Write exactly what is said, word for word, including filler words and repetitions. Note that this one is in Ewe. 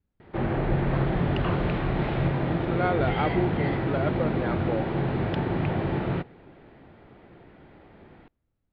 Ŋutsu la le abo ƒom kple eƒe miãxɔ.